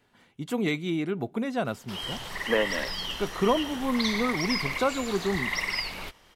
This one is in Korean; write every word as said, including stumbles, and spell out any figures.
이쪽 얘기를 못 꺼내지 않았습니까? 네네. 그러니까 그런 부분을 우리 독자적으로 좀